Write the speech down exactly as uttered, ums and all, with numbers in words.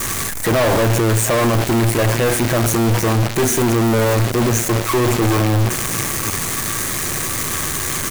Genau, heute schauen, ob du mir vielleicht helfen kannst und so ein bisschen so eine Struktur für so ein